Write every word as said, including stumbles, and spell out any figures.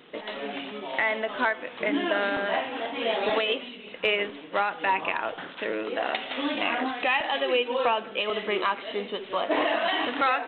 and the carpet and the waste is brought back out through the snare. Describe other ways the frog is able to bring oxygen to its blood. The frog